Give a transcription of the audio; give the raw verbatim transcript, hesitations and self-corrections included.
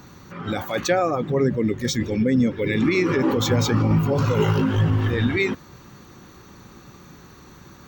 la fachada acorde con lo que es el convenio con el B I D. Esto se hace con fondos del B I D.